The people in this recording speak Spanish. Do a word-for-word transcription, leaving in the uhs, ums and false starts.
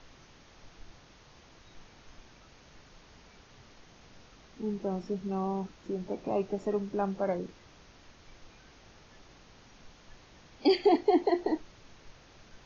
Entonces no, siento que hay que hacer un plan para ir.